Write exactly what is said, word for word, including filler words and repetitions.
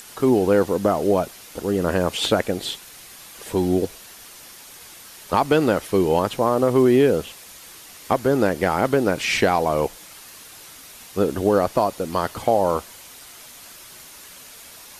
cool there for about, what, three and a half seconds. Fool. I've been that fool. That's why I know who he is. I've been that guy. I've been that shallow. Where I thought that my car